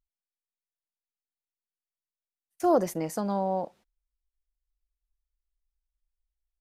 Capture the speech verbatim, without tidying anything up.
そうですね、その